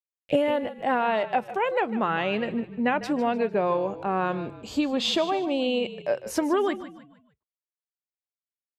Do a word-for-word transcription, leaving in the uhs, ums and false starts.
And uh, a friend of mine, not too long ago, um, he was showing me uh, some really